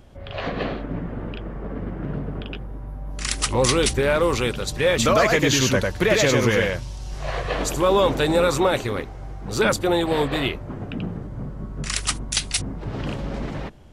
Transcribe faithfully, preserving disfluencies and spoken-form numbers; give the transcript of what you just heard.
Мужик, ты оружие-то спрячь. Давай-ка без шуток, шуток. Прячь, прячь оружие. оружие. Стволом-то не размахивай. За спину его убери.